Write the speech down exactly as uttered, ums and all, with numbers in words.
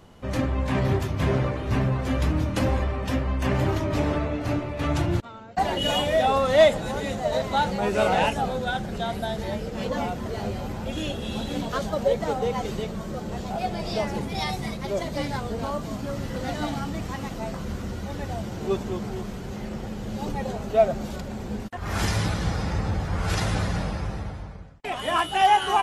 आपको बेटा देख के देख चलो